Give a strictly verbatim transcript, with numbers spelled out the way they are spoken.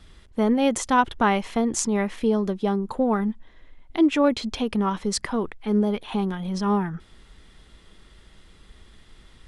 Then they had stopped by a fence near a field of young corn, and George had taken off his coat and let it hang on his arm.